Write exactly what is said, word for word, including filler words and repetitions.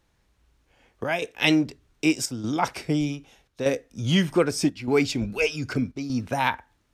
right? And it's lucky that you've got a situation where you can be that